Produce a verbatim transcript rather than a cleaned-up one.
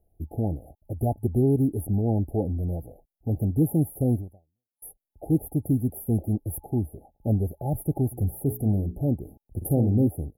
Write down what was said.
The corner, adaptability is more important than ever. When conditions change without notice, quick strategic thinking is crucial, and with obstacles consistently impending, determination